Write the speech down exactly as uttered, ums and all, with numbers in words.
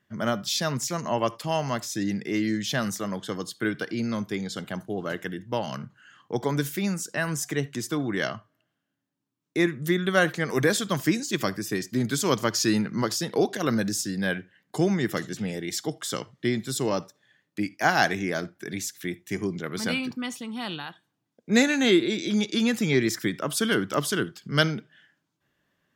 Men att känslan av att ta vaccin är ju känslan också av att spruta in någonting som kan påverka ditt barn. Och om det finns en skräckhistoria, är, vill du verkligen... Och dessutom finns det ju faktiskt risk. Det är inte så att vaccin, vaccin och alla mediciner kommer ju faktiskt med risk också. Det är ju inte så att det är helt riskfritt till hundra procent. Men det är ju inte mässling heller. Nej, nej, nej. Ing- ingenting är riskfritt. Absolut, absolut. Men